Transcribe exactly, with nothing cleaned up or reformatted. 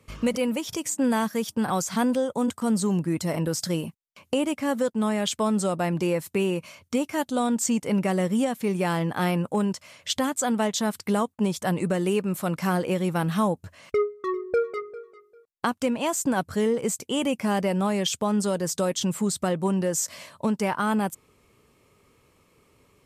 Mit den wichtigsten Nachrichten aus Handel und Konsumgüterindustrie. Edeka wird neuer Sponsor beim D F B, Decathlon zieht in Galeria-Filialen ein und Staatsanwaltschaft glaubt nicht an Überleben von Karl Erivan Haup. Ab dem ersten April ist Edeka der neue Sponsor des Deutschen Fußballbundes und der A-Nationalmannschaft